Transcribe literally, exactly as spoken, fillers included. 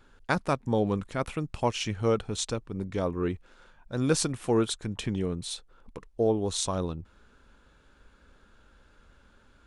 At that moment, Catherine thought she heard her step in the gallery and listened for its continuance, but all was silent.